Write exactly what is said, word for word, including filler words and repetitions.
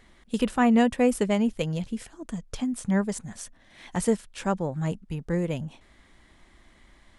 He could find no trace of anything, yet he felt a tense nervousness, as if trouble might be brooding.